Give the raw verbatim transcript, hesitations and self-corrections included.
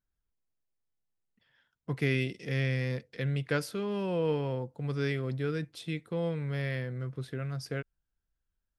Okey, eh, en mi caso, como te digo, yo de chico me me pusieron a hacer